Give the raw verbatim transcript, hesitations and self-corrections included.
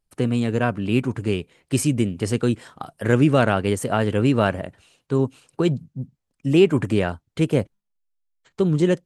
हफ्ते में ही अगर आप लेट उठ गए किसी दिन, जैसे कोई अ, रविवार आ गया, जैसे आज रविवार है, तो कोई लेट उठ गया, ठीक है, तो मुझे लगता